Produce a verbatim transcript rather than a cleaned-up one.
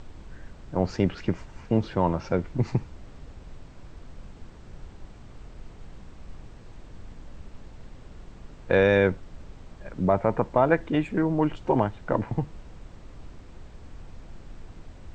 É um simples que funciona, sabe? É batata palha, queijo e o molho de tomate. Acabou.